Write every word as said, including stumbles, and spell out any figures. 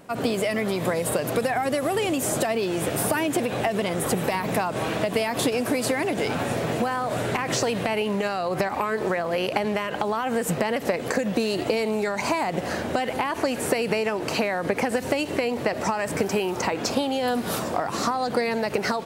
These energy bracelets, but there, are there really any studies, scientific evidence to back up that they actually increase your energy? Well, actually, Betty, no, there aren't really, and that a lot of this benefit could be in your head. But athletes say they don't care, because if they think that products containing titanium or a hologram that can help